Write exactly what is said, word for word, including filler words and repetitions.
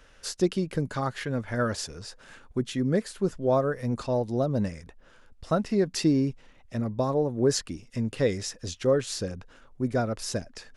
sticky concoction of Harris's, which you mixed with water and called lemonade, plenty of tea, and a bottle of whiskey, in case, as George said, we got upset.